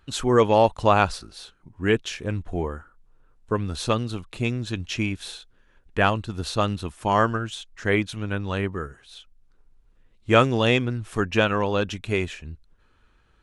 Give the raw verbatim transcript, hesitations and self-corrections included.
Students were of all classes, rich and poor, from the sons of kings and chiefs down to the sons of farmers, tradesmen, and laborers. Young laymen for general education,